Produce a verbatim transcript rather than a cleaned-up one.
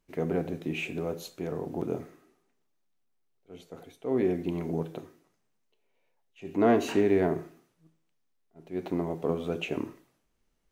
декабря две тысячи двадцать первого года. Рождества Христова, я Евгений Горта. Очередная серия ответа на вопрос «Зачем?».